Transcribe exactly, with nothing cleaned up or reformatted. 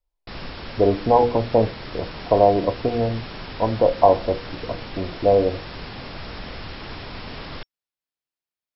There is no consensus of scholarly opinion on the authorship of King's Lear.